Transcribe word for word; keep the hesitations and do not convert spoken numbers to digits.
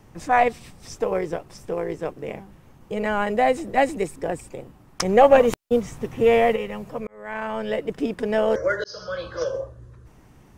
five stories up, stories up there. You know, and that's that's disgusting. And nobody seems to care. They don't come around, let the people know. Where does the money go?